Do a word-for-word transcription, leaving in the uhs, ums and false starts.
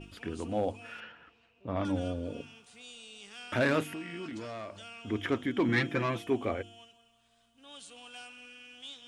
ですけれども、あの開発というよりはどっちかというとメンテナンスとか